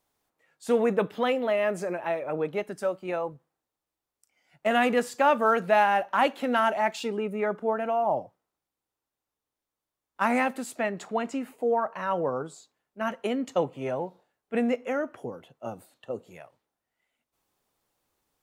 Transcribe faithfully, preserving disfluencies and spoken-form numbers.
So with the plane lands, and I, I would get to Tokyo, and I discover that I cannot actually leave the airport at all. I have to spend twenty-four hours, not in Tokyo, but in the airport of Tokyo.